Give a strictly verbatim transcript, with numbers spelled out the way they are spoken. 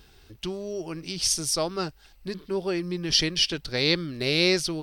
du und ich zusammen nicht nur in meine schönsten Träume, nee, so